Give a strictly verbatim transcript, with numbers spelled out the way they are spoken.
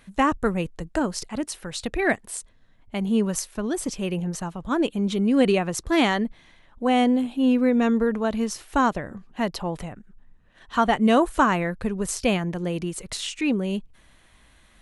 evaporate the ghost at its first appearance, and he was felicitating himself upon the ingenuity of his plan when he remembered what his father had told him, how that no fire could withstand the lady's extremely